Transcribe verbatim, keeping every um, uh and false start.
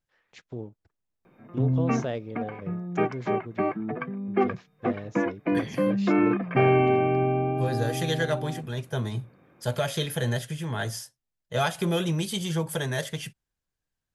Tipo, não consegue, né, velho? Todo jogo de, de F P S aí parece que é chilecado de jogar. Pois é, eu cheguei a jogar Point Blank também. Só que eu achei ele frenético demais. Eu acho que o meu limite de jogo frenético é tipo